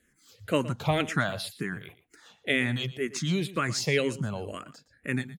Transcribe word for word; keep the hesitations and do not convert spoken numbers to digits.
called the contrast theory. And it, it's used by salesmen a lot. And it,